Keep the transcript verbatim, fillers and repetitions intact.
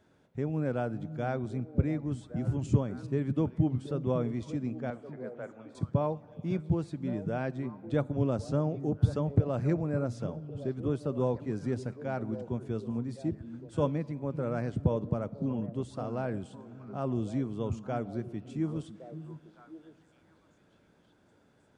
remunerada de cargos, empregos e funções, servidor público estadual investido em cargo de secretário municipal e impossibilidade de acumulação, opção pela remuneração. O servidor estadual que exerça cargo de confiança do município somente encontrará respaldo para acúmulo dos salários alusivos aos cargos efetivos